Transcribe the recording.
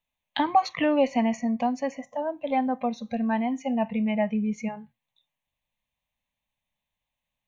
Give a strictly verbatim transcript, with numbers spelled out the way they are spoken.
Ambos clubes en ese entonces estaban peleando por su permanencia en la Primera División.